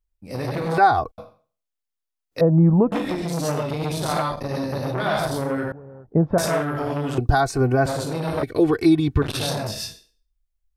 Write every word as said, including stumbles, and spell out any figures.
and it comes out. And you look at things like GameStop and, and rest, where insider holders and passive investors made up like over eighty percent